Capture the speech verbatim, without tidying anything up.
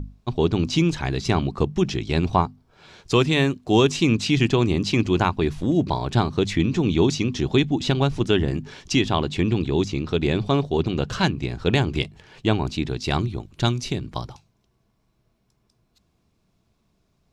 活动精彩的项目可不止烟花。昨天，国庆七十周年庆祝大会服务保障和群众游行指挥部相关负责人介绍了群众游行和联欢活动的看点和亮点。央广记者蒋勇、张倩报道。